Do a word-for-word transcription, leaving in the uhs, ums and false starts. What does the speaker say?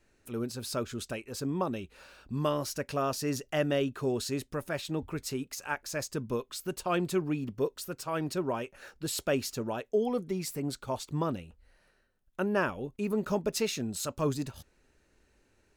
influence of social status and money. Masterclasses, M A courses, professional critiques, access to books, the time to read books, the time to write, the space to write, all of these things cost money. And now, even competitions, supposed